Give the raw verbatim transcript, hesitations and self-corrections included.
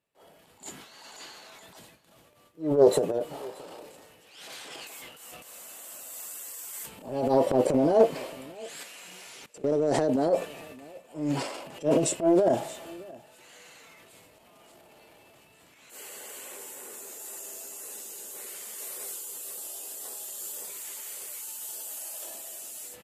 You will tip it. I have alcohol coming out. So we're going to go ahead now and gently spray this.